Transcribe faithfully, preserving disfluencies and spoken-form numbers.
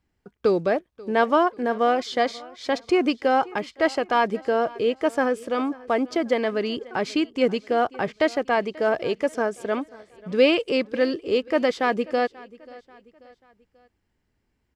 October नव नव शश् षष्ट्यधिक अष्टशताधिक एकसहस्रं पञ्च जनवरी अशीत्यधिक अष्टशताधिक एकसहस्रं द्वे एप्रिल् एकादशाधिक